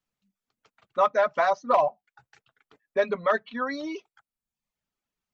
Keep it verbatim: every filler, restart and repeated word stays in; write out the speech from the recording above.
Not that fast at all. Then the Mercury